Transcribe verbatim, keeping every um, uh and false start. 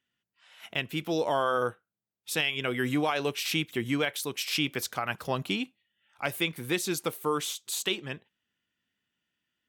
and people are saying, you know, your U I looks cheap, your U X looks cheap, it's kind of clunky. I think this is the first statement